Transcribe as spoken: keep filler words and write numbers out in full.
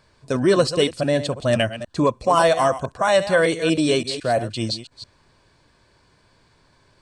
the Real Estate Financial Planner, to apply our proprietary A D H strategies